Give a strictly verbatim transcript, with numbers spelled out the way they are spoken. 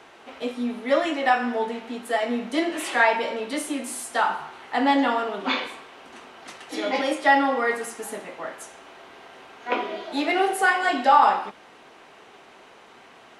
if you really did have a moldy pizza and you didn't describe it and you just used stuff, and then no one would laugh. So replace general words with specific words. Even with a sign like dog.